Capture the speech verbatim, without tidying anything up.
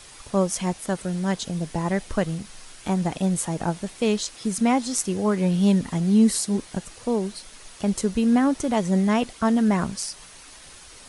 Clothes had suffered much in the battered pudding and the inside of the fish. His Majesty ordered him a new suit of clothes, and to be mounted as a knight on a mouse.